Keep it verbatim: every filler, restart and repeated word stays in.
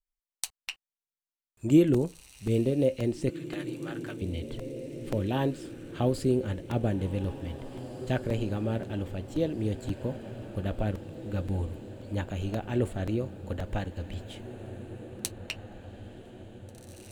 Ngilu bende ne en sekretari mar Cabinet for Lands, Housing and Urban Development chakre higa mar aluf achiel mia ochiko kod apar gaboro nyaka higa aluf ariyo kod apar gabich.